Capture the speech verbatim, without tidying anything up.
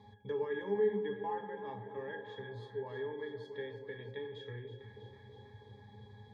The Wyoming Department of Corrections, Wyoming State Penitentiary,